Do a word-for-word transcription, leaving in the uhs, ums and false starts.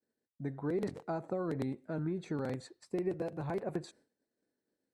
The greatest authority on meteorites stated that the height of its